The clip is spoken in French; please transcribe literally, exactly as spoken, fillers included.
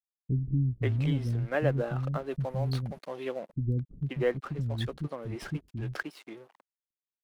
L'église Malabar indépendante compte environ fidèles présents surtout dans le district de Thrissur.